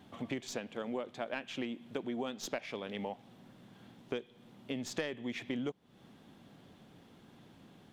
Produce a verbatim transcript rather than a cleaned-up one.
computer center and worked out actually that we weren't special anymore, that instead we should be looking